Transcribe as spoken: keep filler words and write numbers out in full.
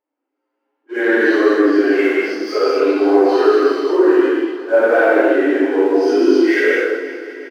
Various organizations, such as Moral Service Authority, have advocated global citizenship.